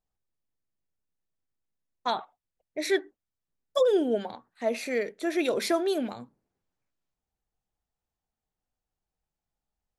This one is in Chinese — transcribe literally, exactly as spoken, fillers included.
好，这是动物吗？还是就是有生命吗？